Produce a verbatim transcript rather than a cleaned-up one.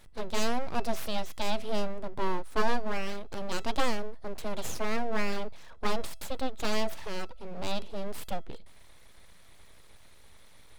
Again Odysseus gave him the bowl full of wine, and yet again, until the strong wine went to the giant's head and made him stupid.